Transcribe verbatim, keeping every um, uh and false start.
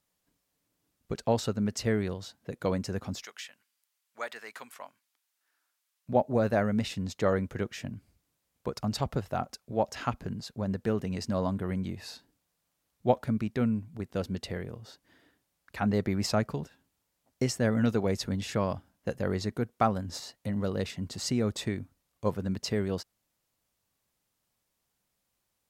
but also the materials that go into the construction. Where do they come from? What were their emissions during production? But on top of that, what happens when the building is no longer in use? What can be done with those materials? Can they be recycled? Is there another way to ensure that there is a good balance in relation to C O two over the materials?